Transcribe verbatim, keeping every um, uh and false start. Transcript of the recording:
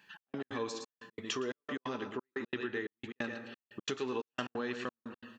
I'm your host, Victoria. I hope you all had a great Labor Day weekend. We took a little time away from